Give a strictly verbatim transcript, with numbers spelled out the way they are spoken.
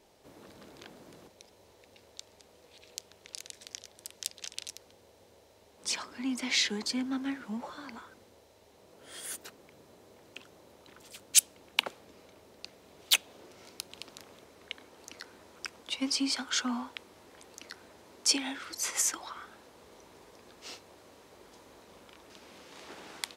巧克力在舌尖慢慢融化了。全情享受，竟然如此丝滑。